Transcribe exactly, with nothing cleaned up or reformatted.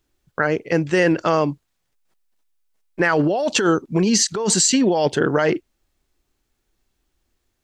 right? And then um, now Walter, when he goes to see Walter, right,